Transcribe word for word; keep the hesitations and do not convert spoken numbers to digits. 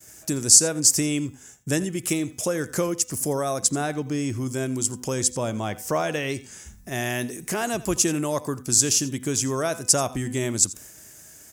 into the sevens team. Then you became player coach before Alex Magleby, who then was replaced by Mike Friday, and it kind of put you in an awkward position because you were at the top of your game as a